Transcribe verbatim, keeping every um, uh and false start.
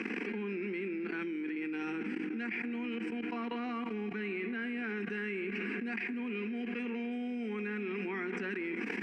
من أمرنا نحن الفقراء بين يديك نحن المقرون المعترف